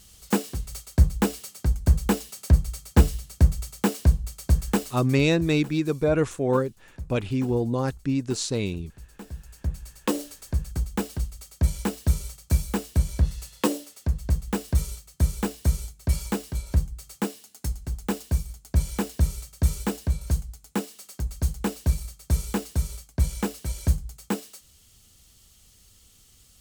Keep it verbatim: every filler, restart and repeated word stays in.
A man may be the better for it, but he will not be the same.